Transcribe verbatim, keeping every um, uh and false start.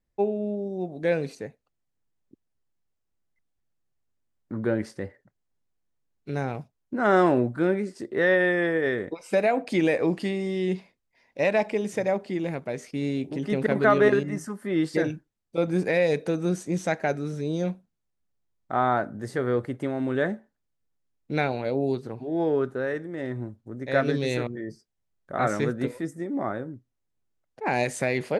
O gangster. O gangster. Não. Não, o gangster é. O serial killer. O que. Era aquele serial killer, rapaz, que, que O ele que tem um tem um cabelinho cabelo de lindo. Que surfista. ele. Todos, é, todos ensacadozinho. Ah, deixa eu ver, o que tinha uma mulher? Não, é o outro. O outro, é ele mesmo. O de É ele cabelo de mesmo. surfista. Caramba, Acertou. difícil demais. Mano. Ah, essa aí foi